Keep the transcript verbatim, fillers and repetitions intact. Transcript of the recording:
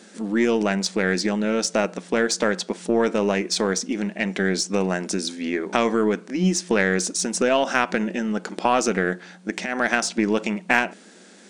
real lens flares, you'll notice that the flare starts before the light source even enters the lens's view. However, with these flares, since they all happen in the compositor, the camera has to be looking at